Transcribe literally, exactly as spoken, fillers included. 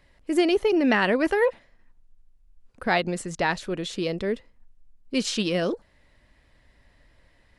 "Is anything the matter with her?" cried Missus Dashwood as she entered. "Is she ill?"